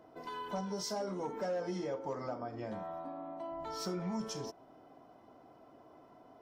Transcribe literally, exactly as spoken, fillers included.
Cuando salgo cada día por la mañana, son muchos